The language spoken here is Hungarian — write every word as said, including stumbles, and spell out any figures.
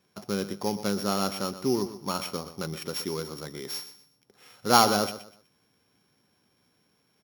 átmeneti kompenzálásán túl másra nem is lesz jó ez az egész. Ráadásul